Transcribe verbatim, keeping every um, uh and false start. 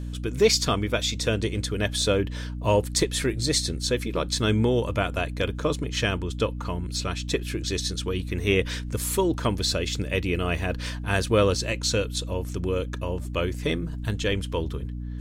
But this time we've actually turned it into an episode of Tips for Existence. So if you'd like to know more about that, go to cosmicshambles.com slash tips for existence, where you can hear the full conversation that Eddie and I had, as well as excerpts of the work of both him and James Baldwin.